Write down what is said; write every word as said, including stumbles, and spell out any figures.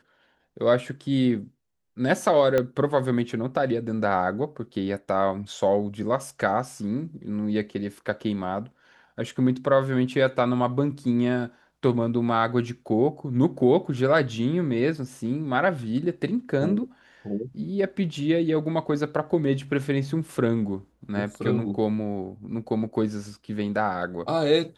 Eu acho que nessa hora eu provavelmente eu não estaria dentro da água, porque ia estar um sol de lascar, assim, eu não ia querer ficar queimado. Acho que muito provavelmente eu ia estar numa banquinha tomando uma água de coco, no coco, geladinho mesmo, assim, maravilha, trincando, Uhum. e ia pedir aí alguma coisa para comer, de preferência um frango, Um né? Porque eu não frango. como, não como coisas que vêm da água. Ah, é?